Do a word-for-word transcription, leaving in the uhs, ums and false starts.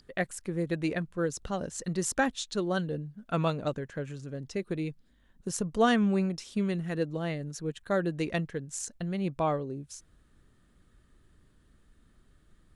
excavated the emperor's palace and dispatched to London, among other treasures of antiquity, the sublime winged human-headed lions which guarded the entrance and many bas-reliefs.